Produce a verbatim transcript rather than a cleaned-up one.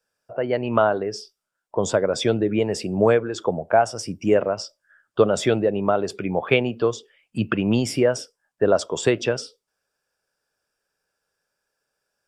y animales, consagración de bienes inmuebles como casas y tierras, donación de animales primogénitos y primicias de las cosechas,